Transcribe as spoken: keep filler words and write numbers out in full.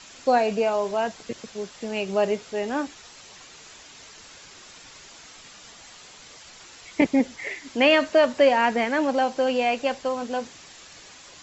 को आइडिया होगा तो पूछती हूँ एक बार इससे ना। नहीं, अब तो अब तो याद है ना, मतलब अब तो ये है कि अब तो मतलब